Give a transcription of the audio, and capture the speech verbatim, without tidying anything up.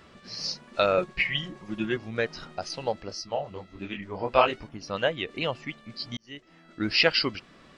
Euh, puis vous devez vous mettre à son emplacement, donc vous devez lui reparler pour qu'il s'en aille, et ensuite utiliser le cherche-objet.